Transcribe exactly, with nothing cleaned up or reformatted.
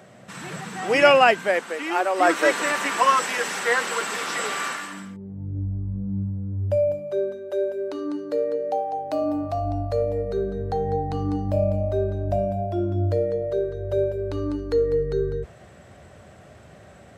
We don't like vaping. Do you, I don't do like vaping. Do you think Nancy Pelosi is scared to impeach you?